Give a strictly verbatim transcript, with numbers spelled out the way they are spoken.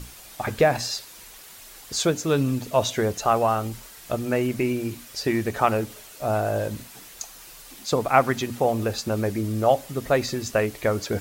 I guess Switzerland, Austria, Taiwan are maybe, to the kind of uh, sort of average informed listener, maybe not the places they'd go to